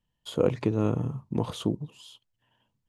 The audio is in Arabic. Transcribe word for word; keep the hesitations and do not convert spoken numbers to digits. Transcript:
سؤال كده مخصوص.